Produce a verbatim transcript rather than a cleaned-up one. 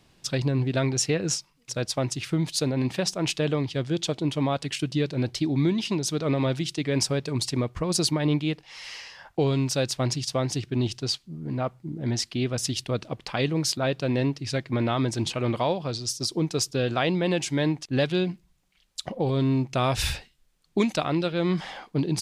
Jetzt rechnen, wie lange das her ist. Seit zwanzig fünfzehn dann in Festanstellung. Ich habe Wirtschaftsinformatik studiert an der T U München. Das wird auch nochmal wichtig, wenn es heute ums Thema Process Mining geht. Und seit zwanzig zwanzig bin ich das in der M S G, was sich dort Abteilungsleiter nennt. Ich sage immer, Namen sind Schall und Rauch. Also es ist das unterste Line-Management-Level und darf unter anderem und insbesondere